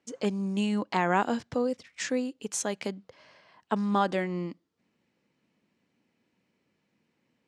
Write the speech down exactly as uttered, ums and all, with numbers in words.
a new era of poetry. It's like a a modern